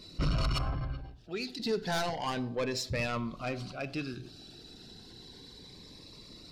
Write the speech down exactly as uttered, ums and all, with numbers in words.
We could do a panel on what is spam. I I did a